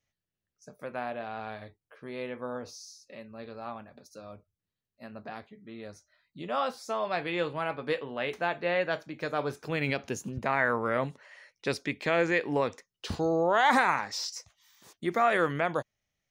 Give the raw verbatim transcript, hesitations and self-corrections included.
Except for that uh, Creativerse and Legos Island episode and the backyard videos. You know, if some of my videos went up a bit late that day, that's because I was cleaning up this entire room. Just because it looked trashed. You probably remember